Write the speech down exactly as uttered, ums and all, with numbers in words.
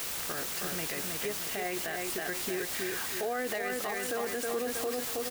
for to make a gift tag that's super cute. Or there's also this little